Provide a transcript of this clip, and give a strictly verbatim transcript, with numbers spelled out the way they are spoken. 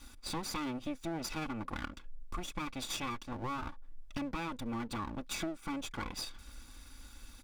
So saying, he threw his head on the ground, pushed back his chair to the wall, and bowed to Mordaunt with true French grace.